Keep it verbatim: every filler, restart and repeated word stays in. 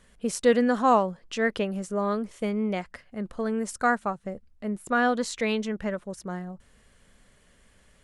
He stood in the hall, jerking his long, thin neck and pulling the scarf off it, and smiled a strange and pitiful smile.